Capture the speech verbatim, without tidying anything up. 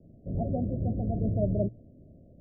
At yan po sa sobrang